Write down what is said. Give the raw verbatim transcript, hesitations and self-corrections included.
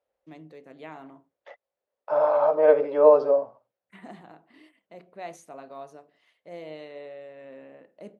Mento italiano. Ah, meraviglioso. È questa la cosa. Ehm, e